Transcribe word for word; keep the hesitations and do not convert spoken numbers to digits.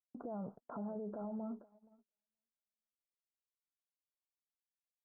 这样淘汰率高吗？